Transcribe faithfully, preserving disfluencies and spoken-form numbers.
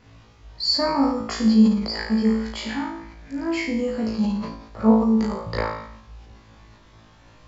Самый лучший день заходил вчера, ночью ехать лень, пробыл до утра.